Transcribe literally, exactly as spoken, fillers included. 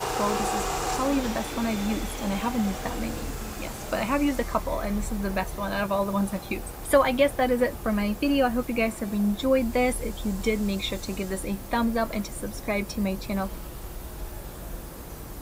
Well, this is probably the best one I've used, and I haven't used that many. Yes, but I have used a couple, and this is the best one out of all the ones I've used. So I guess that is it for my video. I hope you guys have enjoyed this. If you did, make sure to give this a thumbs up and to subscribe to my channel